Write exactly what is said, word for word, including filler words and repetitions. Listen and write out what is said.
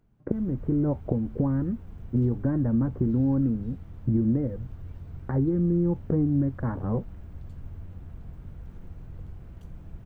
Keme ki lok kom kwan i Uganda ma kilwongo ni U N E B aye miyo piny me Kato